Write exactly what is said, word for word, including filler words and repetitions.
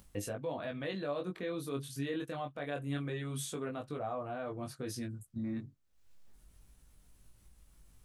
Esse é bom, é melhor do que os outros. E ele tem uma pegadinha meio sobrenatural, né? Algumas coisinhas assim.